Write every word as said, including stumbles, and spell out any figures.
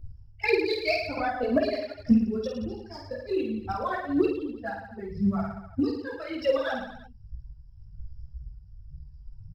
Kai ne ya kamata mai da hankali wajen bunƙasa ilimi a wa'adin mulkinsa mai zuwa. Mun tambayi jama'a